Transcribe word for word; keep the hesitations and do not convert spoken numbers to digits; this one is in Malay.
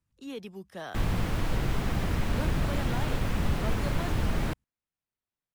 Ia dibuka.